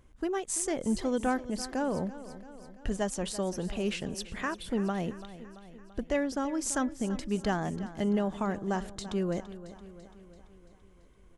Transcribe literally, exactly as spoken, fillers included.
We might sit until the darkness go, possess our souls in patience, perhaps we might, but there is always something to be done and no heart left to do it.